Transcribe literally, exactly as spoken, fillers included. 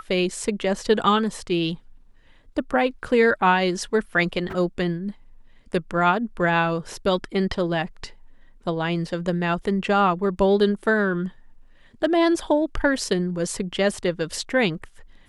face suggested honesty. The bright, clear eyes were frank and open. The broad brow spelt intellect. The lines of the mouth and jaw were bold and firm. The man's whole person was suggestive of strength,